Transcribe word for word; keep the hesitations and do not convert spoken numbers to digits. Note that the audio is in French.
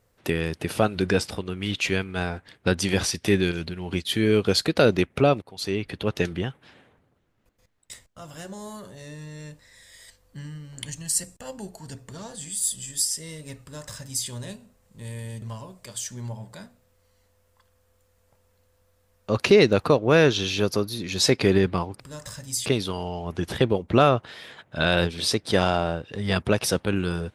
T'es, t'es fan de gastronomie, tu aimes euh, la diversité de, de nourriture. Est-ce que tu as des plats à me conseiller que toi t'aimes bien? Ah, vraiment, euh, hmm, je ne sais pas beaucoup de plats, juste je sais les plats traditionnels euh, du Maroc, car je suis marocain. Ok, d'accord, ouais, j'ai j'ai entendu. Je sais que les Marocains, Plats traditionnels. ils ont des très bons plats. Euh, je sais qu'il y a, il y a un plat qui s'appelle le,